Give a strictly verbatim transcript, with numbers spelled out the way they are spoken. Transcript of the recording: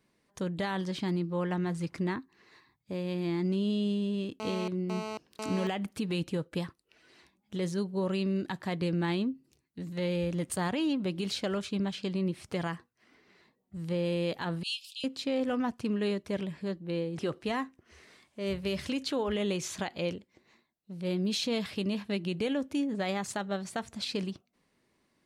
תודה על זה שאני בעולם הזקנה. אני נולדתי באתיופיה, לזוג הורים אקדמיים, ולצערי בגיל שלוש אמא שלי נפטרה. ואבי החליט שלא מתאים לו יותר לחיות באתיופיה, והחליט שהוא עולה לישראל. ומי שחינך וגידל אותי זה היה סבא וסבתא שלי.